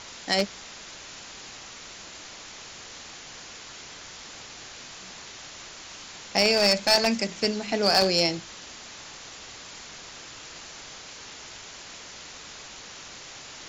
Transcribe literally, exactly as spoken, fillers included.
اي ايوه، هي فعلا كانت فيلم حلو قوي يعني.